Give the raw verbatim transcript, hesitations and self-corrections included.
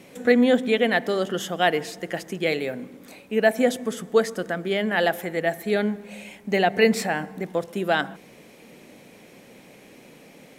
Los premios lleguen a todos los hogares de Castilla y León. Y gracias, por supuesto, también a la Federación de la Prensa Deportiva